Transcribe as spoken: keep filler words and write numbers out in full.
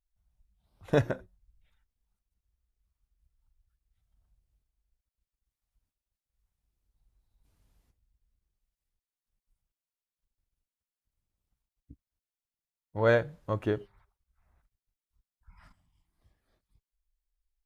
Ouais, ok.